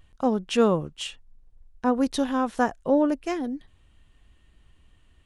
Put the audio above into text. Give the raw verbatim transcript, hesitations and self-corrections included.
Oh, George, are we to have that all again?